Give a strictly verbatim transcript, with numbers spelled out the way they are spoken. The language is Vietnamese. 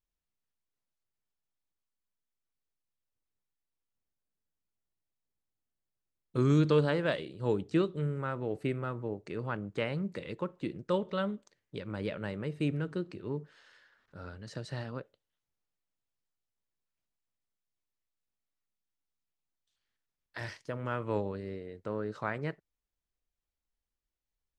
Ừ, tôi thấy vậy. Hồi trước Marvel, phim Marvel kiểu hoành tráng, kể cốt truyện tốt lắm. Dạ mà dạo này mấy phim nó cứ kiểu ờ, nó sao sao ấy. À, trong Marvel thì tôi khoái nhất